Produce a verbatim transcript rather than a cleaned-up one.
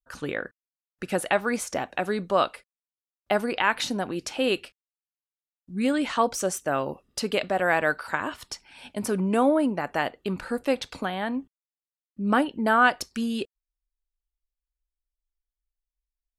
clear. Because every step, every book, every action that we take really helps us, though, to get better at our craft. And so knowing that that imperfect plan might not be